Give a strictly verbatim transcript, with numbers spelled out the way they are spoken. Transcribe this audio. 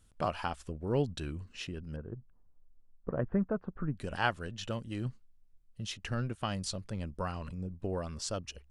About half the world do, she admitted. But I think that's a pretty good average, don't you? And she turned to find something in Browning that bore on the subject.